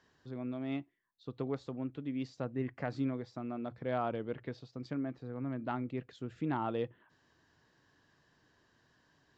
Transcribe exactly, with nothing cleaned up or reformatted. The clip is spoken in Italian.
secondo me, sotto questo punto di vista, del casino che sta andando a creare, perché sostanzialmente secondo me Dunkirk sul finale